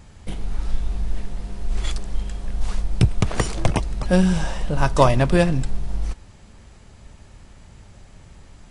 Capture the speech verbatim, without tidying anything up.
เออลาก่อยนะเพื่อน